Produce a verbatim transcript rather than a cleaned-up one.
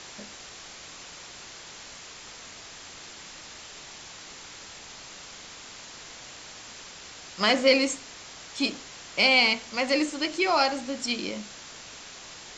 Mas eles que é, mas ele estuda que horas do dia?